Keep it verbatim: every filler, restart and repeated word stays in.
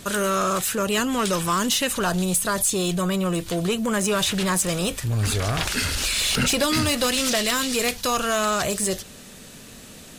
Florian Moldovan, șeful administrației domeniului public. Bună ziua și bine ați venit! Bună ziua! Și domnului Dorin Belean, director executiv